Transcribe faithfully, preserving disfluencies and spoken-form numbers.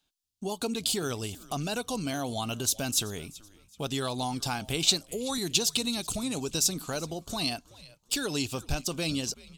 Welcome to Curaleaf, a medical marijuana dispensary. Whether you're a long-time patient or you're just getting acquainted with this incredible plant, Curaleaf of Pennsylvania is